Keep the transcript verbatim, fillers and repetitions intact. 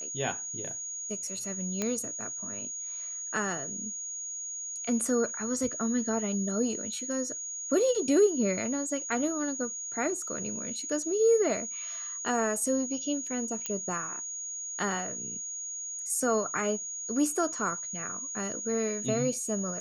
like yeah yeah six or seven years at that point. Um and so I was like, oh my God, I know you. And she goes, what are you doing here? And I was like, I didn't want to go private school anymore. And she goes, me either. Uh so we became friends after that. Um so I we still talk now. Uh we're very mm-hmm. similar